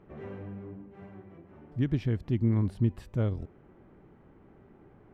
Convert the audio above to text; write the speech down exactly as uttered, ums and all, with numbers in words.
Wir beschäftigen uns mit der